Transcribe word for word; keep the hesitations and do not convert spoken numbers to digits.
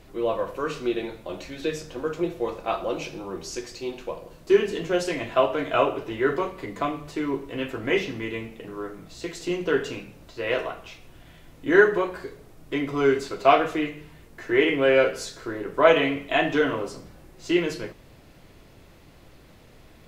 We will have our first meeting on Tuesday, September twenty-fourth at lunch in room sixteen twelve. Students interested in helping out with the yearbook can come to an information meeting in room sixteen thirteen today at lunch. Yearbook includes photography, creating layouts, creative writing, and journalism. See Miz Mc